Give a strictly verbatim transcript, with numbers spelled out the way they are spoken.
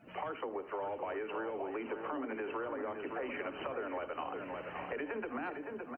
Partial withdrawal by Israel will lead to permanent Israeli occupation of southern Lebanon. It is in Damascus.